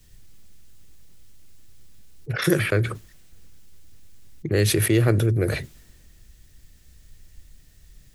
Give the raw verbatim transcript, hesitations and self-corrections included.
حلو. ماشي، في حد في دماغي.